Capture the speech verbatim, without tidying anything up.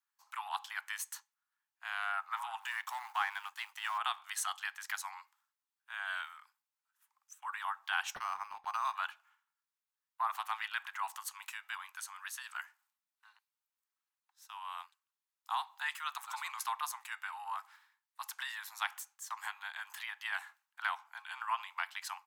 bra atletiskt. Eh, men valde ju i combinen att inte göra vissa atletiska som eh, forty yard dash tror jag han hoppade över. Bara för att han ville bli draftad som en Q B och inte som en receiver. Mm. Så ja, det är kul att han får komma in och starta som Q B. Och att det blir ju som sagt som en, en tredje, eller ja, en, en running back liksom.